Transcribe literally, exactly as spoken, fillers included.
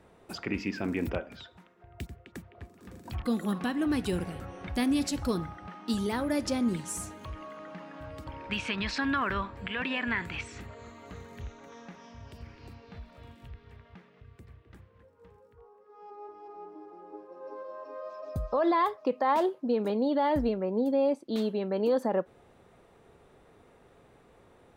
las crisis ambientales. Con Juan Pablo Mayorga, Tania Chacón y Laura Yanis. Diseño sonoro, Gloria Hernández. Hola, ¿qué tal? Bienvenidas, bienvenides y bienvenidos a Rep-